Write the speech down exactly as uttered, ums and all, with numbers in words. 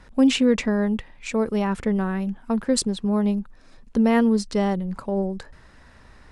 When she returned, shortly after nine, on Christmas morning, the man was dead and cold.